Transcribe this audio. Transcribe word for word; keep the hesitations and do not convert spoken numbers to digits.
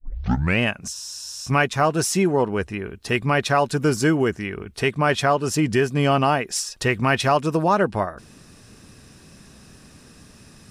Romance. My child to SeaWorld with you. Take my child to the zoo with you. Take my child to see Disney on Ice. Take my child to the water park.